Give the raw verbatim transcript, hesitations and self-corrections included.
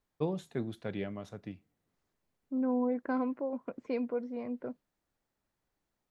Dos te gustaría más a ti. No, el campo, cien por ciento.